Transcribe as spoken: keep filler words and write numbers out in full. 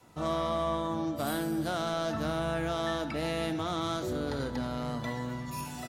Om Pancha Kara Bema Sudha